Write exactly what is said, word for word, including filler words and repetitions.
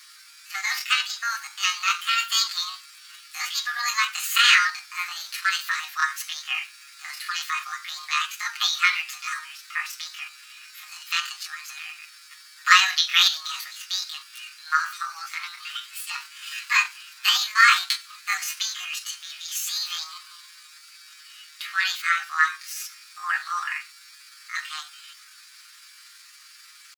So those kind of people and that kind of thinking, those people really like the sound of a twenty-five watt speaker. Those twenty-five watt greenbacks, they'll pay hundreds of dollars per speaker for the vintage ones that are biodegrading as we speak and moth holes in them and stuff. But they like those speakers to be receiving twenty-five watts or more. Okay.